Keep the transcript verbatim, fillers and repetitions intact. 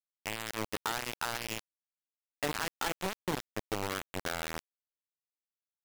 And I, I, and I, I know before, uh,